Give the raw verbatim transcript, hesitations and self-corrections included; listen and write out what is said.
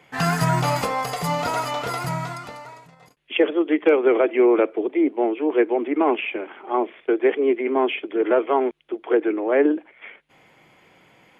Chers auditeurs de Radio Lapourdie, bonjour et bon dimanche. En ce dernier dimanche de l'Avent, tout près de Noël,